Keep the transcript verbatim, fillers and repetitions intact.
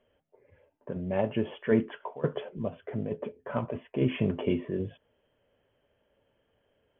The Magistrates' Court must commit confiscation cases.